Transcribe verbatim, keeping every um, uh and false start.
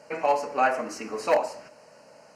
power supply from a single source.